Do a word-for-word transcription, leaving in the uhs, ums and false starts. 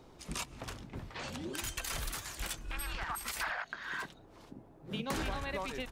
तीनों तीनों मेरे पीछे